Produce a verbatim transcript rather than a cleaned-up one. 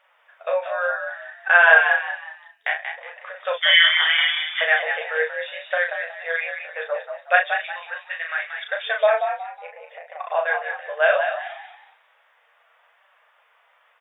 over um, with Crystal and Allison Bruce. She started this series. There's a bunch of people listed in my description box. You can check out all their links below.